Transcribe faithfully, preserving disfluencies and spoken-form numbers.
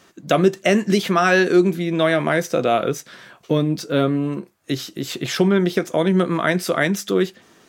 damit endlich mal irgendwie ein neuer Meister da ist. Und ähm, ich, ich, ich schummel mich jetzt auch nicht mit einem eins zu eins durch.